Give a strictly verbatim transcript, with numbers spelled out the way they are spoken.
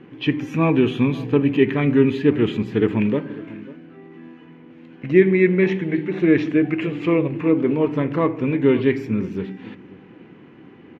çıktısını alıyorsunuz. Tabii ki ekran görüntüsü yapıyorsunuz telefonda. yirmi yirmi beş günlük bir süreçte bütün sorunun, problemin ortadan kalktığını göreceksinizdir.